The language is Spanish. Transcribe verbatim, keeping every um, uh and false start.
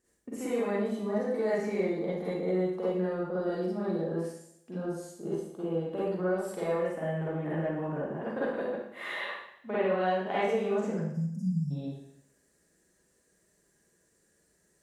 Sí, buenísimo. Eso te iba a decir, el, el, te- el tecnofeudalismo y los, los este, tech bros que ahora están dominando el mundo, ¿no? Pero bueno, ahí seguimos en contacto y